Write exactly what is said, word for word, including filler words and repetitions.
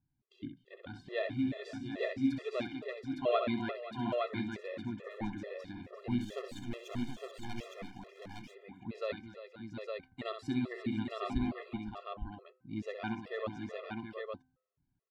Yeah, he just, yeah, he just like, oh, I mean, like, oh, I mean, like, he's like, he's like, you know, I'm sitting here, you know, I'm, I'm, I'm, he's like, I don't care about, he's like, I don't care about